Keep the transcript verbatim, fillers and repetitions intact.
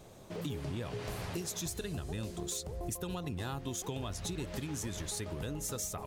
E União. Estes treinamentos estão alinhados com as diretrizes de segurança, saúde